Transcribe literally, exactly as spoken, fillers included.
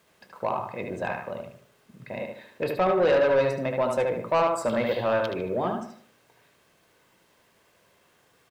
clock exactly. Okay, there's probably other ways to make one second clock, so make it however you want.